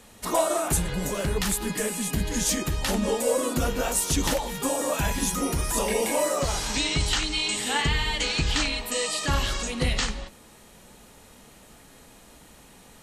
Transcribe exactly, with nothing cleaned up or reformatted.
Цэгүүгээр бүсний гэрдэж битгий чи хомдогоор надаас чи холдороо ахиж бүү зовоогоор би чиний хайрыг хизэж тахгүй нэ